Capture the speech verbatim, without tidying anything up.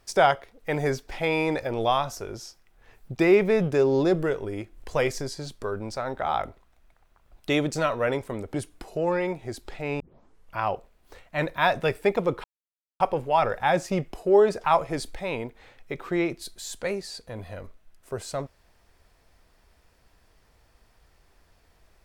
Stuck in his pain and losses, David deliberately places his burdens on God. David's not running from them, just pouring his pain out. And at, like, think of a cup of water. As he pours out his pain, it creates space in him for something.